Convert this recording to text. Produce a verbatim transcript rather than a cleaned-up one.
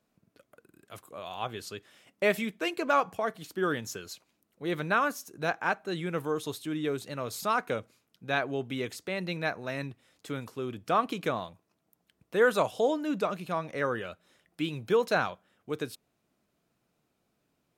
obviously. If you think about park experiences, we have announced that at the Universal Studios in Osaka that we'll be expanding that land to include Donkey Kong. There's a whole new Donkey Kong area being built out with its